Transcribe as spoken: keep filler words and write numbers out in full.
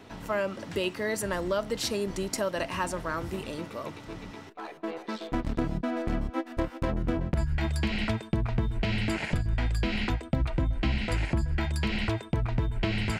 from Baker's, and I love the chain detail that it has around the ankle.